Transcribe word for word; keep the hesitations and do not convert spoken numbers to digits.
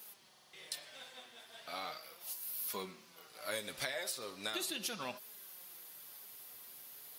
Uh, for in the past or now? Just in general.